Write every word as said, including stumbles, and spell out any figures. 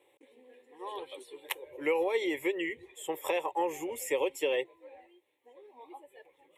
Le roi y est venu, son frère Anjou s'est retiré.